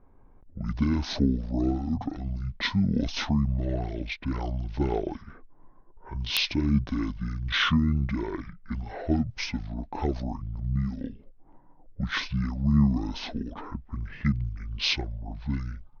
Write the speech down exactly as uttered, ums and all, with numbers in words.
We therefore rode only two or three miles down the valley, and stayed there the ensuing day in the hopes of recovering the mule, which the arriero thought had been hidden in some ravine.